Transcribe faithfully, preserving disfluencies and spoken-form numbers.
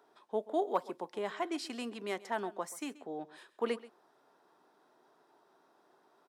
huku wakipokea hadi shilingi mia tano kwa siku kuli